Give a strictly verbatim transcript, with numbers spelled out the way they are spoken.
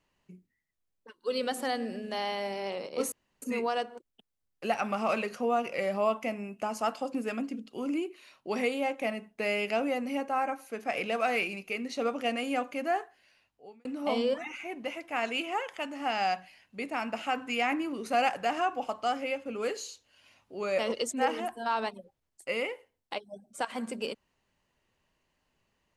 طب قولي مثلا آه، اسم بصي، ولد. لا ما هقولك، هو هو كان بتاع سعاد حسني زي ما انتي بتقولي، وهي كانت غاوية ان هي تعرف ف- اللي هو يعني كأن شباب غنية وكده، ومنهم ايه. واحد ضحك عليها، خدها بيت عند حد يعني وسرق ذهب وحطها هي في الوش، كان اسمه واختها. سبع بنات. ايه؟ ايوه صح، انت ج-